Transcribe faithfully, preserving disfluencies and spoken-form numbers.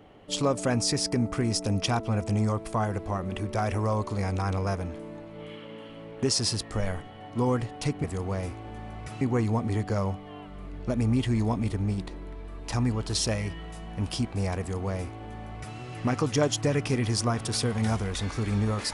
Shlove Franciscan priest and chaplain of the New York Fire Department who died heroically on nine eleven. This is his prayer. Lord, take me your way. Be where you want me to go. Let me meet who you want me to meet. Tell me what to say, and keep me out of your way. Michael Judge dedicated his life to serving others, including New York's